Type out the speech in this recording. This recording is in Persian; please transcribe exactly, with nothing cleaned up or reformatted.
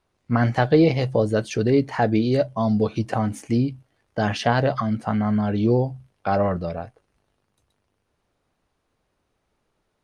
منطقه حفاظت شدهی طبیعی آمبوهیتانسلی در شهر آنتاناناریوو قرار دارد.